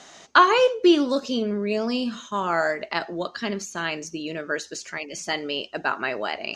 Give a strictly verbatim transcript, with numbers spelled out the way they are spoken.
I'd be looking really hard at what kind of signs the universe was trying to send me about my wedding.